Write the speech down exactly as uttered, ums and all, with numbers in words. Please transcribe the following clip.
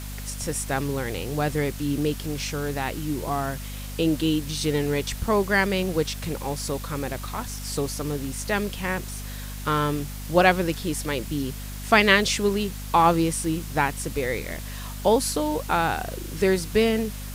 to STEM learning, whether it be making sure that you are engaged in enriched programming, which can also come at a cost. So some of these STEM camps, um, whatever the case might be. Financially, obviously, that's a barrier. Also, uh, there's been